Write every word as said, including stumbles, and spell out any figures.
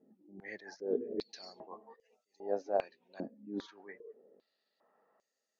umuherezabitambo Eleyazari na Yozuwe